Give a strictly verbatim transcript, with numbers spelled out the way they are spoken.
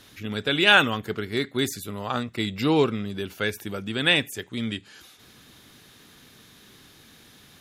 cinema italiano, anche perché questi sono anche i giorni del Festival di Venezia, quindi